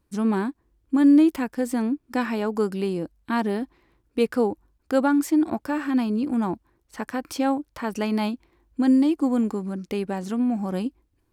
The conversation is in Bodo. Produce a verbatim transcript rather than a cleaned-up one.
ड्रुमआ मोननै थाखोजों गाहायाव गोग्लैयो आरो बेखौ गोबांसिन अखा हानायनि उनाव साखाथियाव थाज्लायनाय मोननै गुबुन गुबुन दैबाज्रुम महरै